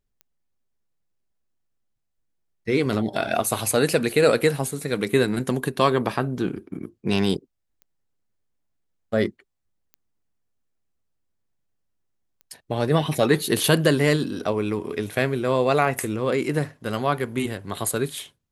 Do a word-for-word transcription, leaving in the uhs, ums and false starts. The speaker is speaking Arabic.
ايه، ما انا اصل حصلت لي قبل كده، واكيد حصلت لك قبل كده، ان انت ممكن تعجب بحد يعني. طيب، ما هو دي ما حصلتش الشده اللي هي ال- او اللي الفهم اللي هو ولعت، اللي هو ايه ايه ده ده انا معجب بيها، ما حصلتش.